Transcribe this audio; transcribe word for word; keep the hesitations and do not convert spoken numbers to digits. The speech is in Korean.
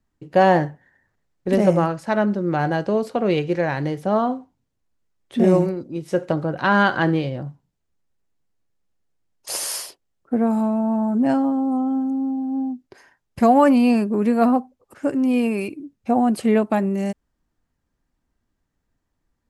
그러니까 그래서 네. 막 사람들 많아도 서로 얘기를 안 해서 네. 조용히 있었던 건, 아, 아니에요. 그러면 병원이 우리가 흔히 병원 진료받는